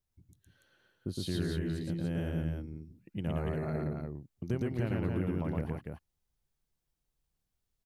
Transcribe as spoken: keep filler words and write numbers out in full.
the series, and then you know, I, I, I then we kind of were doing like, like a